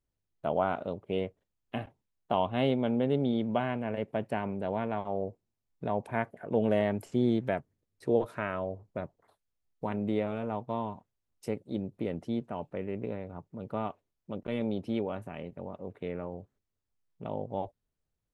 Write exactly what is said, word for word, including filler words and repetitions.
แต่ว่าเออโอเคอ่ะต่อให้มันไม่ได้มีบ้านอะไรประจำแต่ว่าเราเราพักโรงแรมที่แบบชั่วคราวแบบวันเดียวแล้วเราก็เช็คอินเปลี่ยนที่ต่อไปเรื่อยๆครับมันก็มันก็ยังมีที่อยู่อาศัยแต่ว่าโอเคเราเราก็